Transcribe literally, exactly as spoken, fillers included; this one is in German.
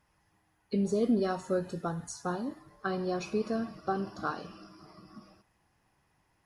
Im selben Jahr folgte Band zwei, ein Jahr später Band drei.